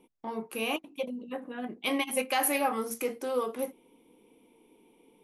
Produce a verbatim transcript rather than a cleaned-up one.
Ok, tienes razón. En ese caso, digamos que tu objetivo